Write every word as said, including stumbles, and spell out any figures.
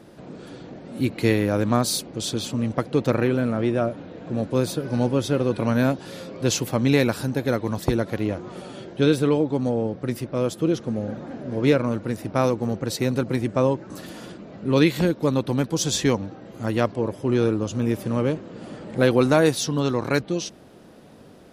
y que además pues es un impacto terrible en la vida, como puede ser, como puede ser de otra manera, de su familia y la gente que la conocía y la quería. Yo desde luego, como Principado de Asturias, como gobierno del Principado, como presidente del Principado, lo dije cuando tomé posesión allá por julio del dos mil diecinueve, la igualdad es uno de los retos